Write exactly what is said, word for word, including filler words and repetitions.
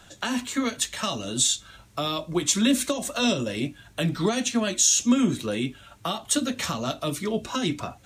accurate colours uh, which lift off early and graduate smoothly up to the colour of your paper.